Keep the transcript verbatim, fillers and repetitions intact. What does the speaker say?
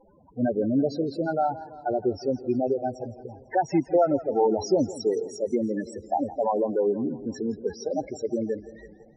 una tremenda solución a la, a la atención primaria de cáncer. Casi toda nuestra población se, se atiende en el CEFAM. Estamos hablando de quince mil personas que se atienden